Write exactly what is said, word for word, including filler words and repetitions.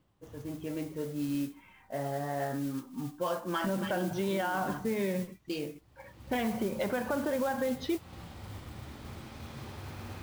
questo sentimento di ehm, un po' ma- nostalgia, ma- sì. sì. Senti, e per quanto riguarda il cibo?